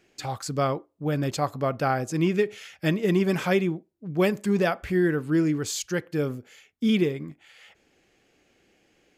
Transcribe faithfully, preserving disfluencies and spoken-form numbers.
talks about when they talk about diets. And either, and, and even Heidi went through that period of really restrictive eating.